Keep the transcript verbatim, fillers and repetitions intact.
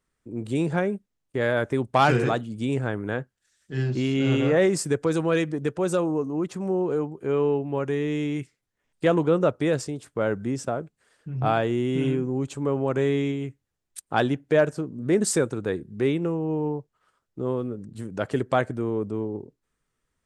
em Ginheim, que é, tem o parque lá Sei. de Ginheim, né? Isso. E é Aham. isso. Depois eu morei. Depois o o último eu, eu morei. Fiquei alugando A P, assim, tipo Airbnb, sabe? Uhum. Aí no Uhum. último eu morei ali perto, bem no centro daí, bem no, no, no- de- daquele parque do, do.